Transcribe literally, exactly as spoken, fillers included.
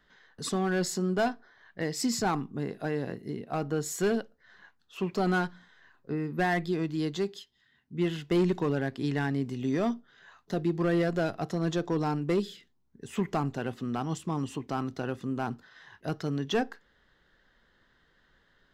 Sonrasında e, Sisam e, adası sultana e, vergi ödeyecek bir beylik olarak ilan ediliyor. Tabi buraya da atanacak olan bey sultan tarafından, Osmanlı Sultanı tarafından atanacak.